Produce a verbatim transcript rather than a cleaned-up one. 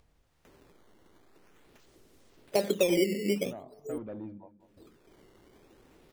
Capitalismo. No, feudalismo.